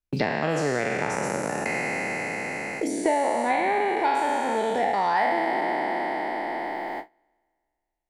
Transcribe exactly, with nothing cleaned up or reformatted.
does. So my process is a little bit odd.